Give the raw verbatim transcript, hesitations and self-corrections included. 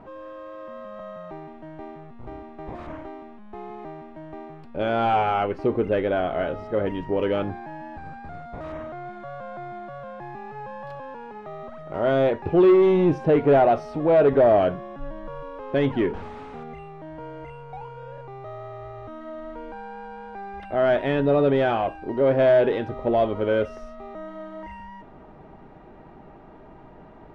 Ah, we still could take it out. Alright, let's go ahead and use water gun. Alright, please take it out. I swear to God. Thank you. Alright, and another Meowth. We'll go ahead into Quilava for this.